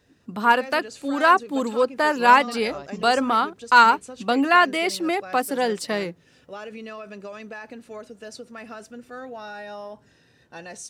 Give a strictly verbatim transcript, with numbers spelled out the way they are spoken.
भारतक पूरा पूर्वोत्तर राज्य बर्मा आ बांग्लादेश में पसरल छै।